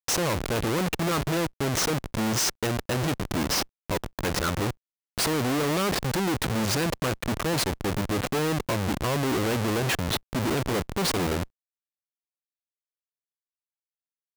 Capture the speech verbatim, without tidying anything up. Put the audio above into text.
self that one cannot help in sympathies and antipathies. For example, so we are not due to resent my proposal for the reform of the army regulations to the Emperor personally.